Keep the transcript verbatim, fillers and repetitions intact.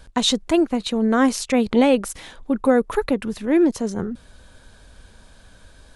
I should think that your nice straight legs would grow crooked with rheumatism.